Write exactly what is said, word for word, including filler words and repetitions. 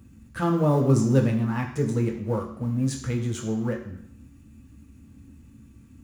Conwell was living and actively at work when these pages were written.